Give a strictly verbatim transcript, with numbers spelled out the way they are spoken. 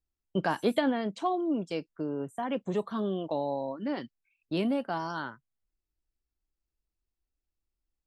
그러니까 일단은 처음 이제 그 쌀이 부족한 거는 얘네가